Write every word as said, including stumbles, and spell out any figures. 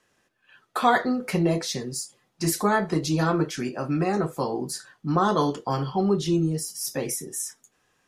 Cartan connections describe the geometry of manifolds modeled on homogeneous spaces.